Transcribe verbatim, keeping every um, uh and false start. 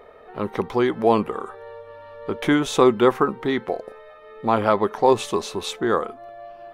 and complete wonder. The two so different people might have a closeness of spirit,